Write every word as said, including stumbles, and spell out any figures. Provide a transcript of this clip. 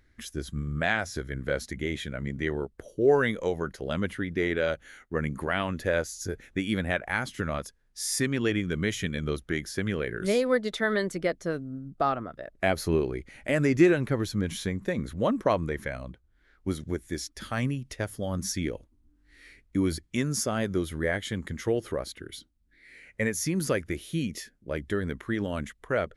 this massive investigation. I mean, they were poring over telemetry data, running ground tests. They even had astronauts simulating the mission in those big simulators. They were determined to get to the bottom of it. Absolutely. And they did uncover some interesting things. One problem they found was with this tiny Teflon seal. It was inside those reaction control thrusters. And it seems like the heat, like during the pre-launch prep,